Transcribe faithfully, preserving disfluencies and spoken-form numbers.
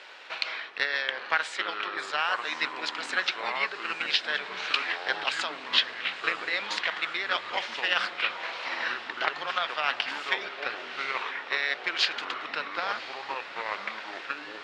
é, para ser autorizada e depois para ser adquirida pelo Ministério é, da Saúde. Lembremos que a primeira oferta da Coronavac feita é, pelo Instituto Butantan